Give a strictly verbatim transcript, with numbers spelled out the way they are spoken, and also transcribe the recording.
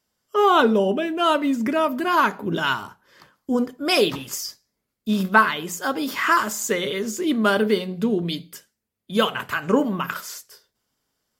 Hallo, mein Name ist Graf Dracula. Und Mavis, ich weiß, aber ich hasse es immer, wenn du mit Jonathan rummachst.